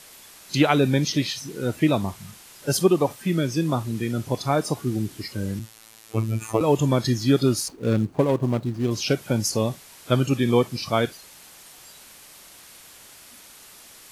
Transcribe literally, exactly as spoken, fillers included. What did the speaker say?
die alle menschlich äh, Fehler machen. Es würde doch viel mehr Sinn machen, denen ein Portal zur Verfügung zu stellen und ein vollautomatisiertes, äh, ein vollautomatisiertes Chatfenster, damit du den Leuten schreibst.